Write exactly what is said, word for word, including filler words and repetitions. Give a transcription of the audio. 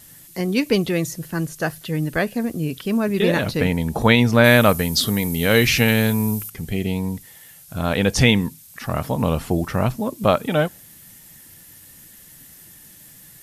And you've been doing some fun stuff during the break, haven't you, Kim? What have you yeah, been up to? I've been in Queensland. I've been swimming in the ocean, competing uh, in a team triathlon, not a full triathlon, but, you know.